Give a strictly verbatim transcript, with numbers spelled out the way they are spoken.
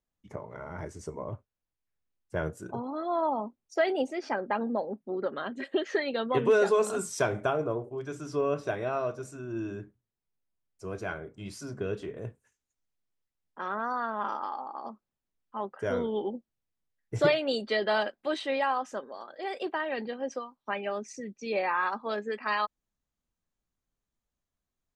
系统啊，还是什么这样子。哦，所以你是想当农夫的吗？这是一个梦也不能说是想吗？想当农夫，就是说想要就是怎么讲与世隔绝啊，好这样。酷！所以你觉得不需要什么？因为一般人就会说环游世界啊，或者是他要